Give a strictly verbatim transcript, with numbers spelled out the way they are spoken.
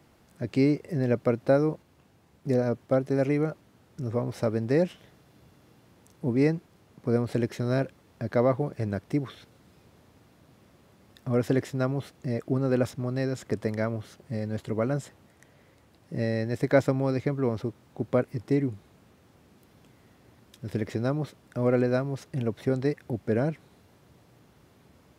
Aquí en el apartado de la parte de arriba nos vamos a vender, o bien podemos seleccionar acá abajo en activos. Ahora seleccionamos eh, una de las monedas que tengamos en nuestro balance. Eh, en este caso, a modo de ejemplo, vamos a ocupar Ethereum. Lo seleccionamos, ahora le damos en la opción de operar.